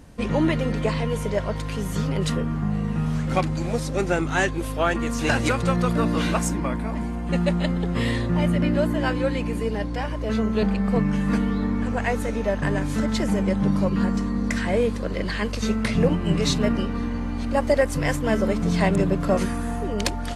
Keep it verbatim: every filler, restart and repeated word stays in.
Unbedingt die Geheimnisse der Haute Cuisine enthüllen. Komm, du musst unserem alten Freund jetzt nicht... Ja, doch, doch, doch, doch, doch, lass ihn mal, komm. Als er die Dose Ravioli gesehen hat, da hat er schon blöd geguckt. Aber als er die dann à la Fritsche serviert bekommen hat, kalt und in handliche Klumpen geschnitten, ich glaube, der hat er zum ersten Mal so richtig Heimweh bekommen.